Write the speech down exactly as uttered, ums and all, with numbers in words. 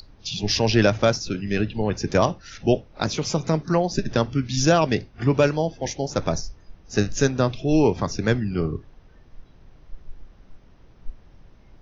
ils ont changé la face numériquement, et cetera. Bon, ah, sur certains plans, c'était un peu bizarre, mais globalement, franchement, ça passe. Cette scène d'intro, enfin, c'est même une